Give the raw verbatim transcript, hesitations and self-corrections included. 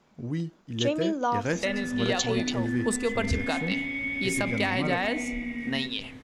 Oui, il l'était et reste उसके ऊपर चिपकाते हैं। ये सब क्या है, जायज नहीं है।